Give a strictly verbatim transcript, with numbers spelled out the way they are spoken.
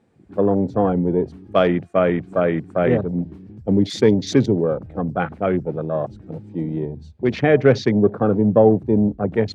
a long time with its fade, fade, fade, fade, yeah. and, and we've seen scissor work come back over the last kind of few years, which hairdressing were kind of involved in, I guess,